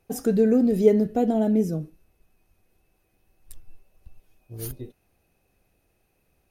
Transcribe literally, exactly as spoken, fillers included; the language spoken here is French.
à ce que de l'eau ne vienne pas dans la maison.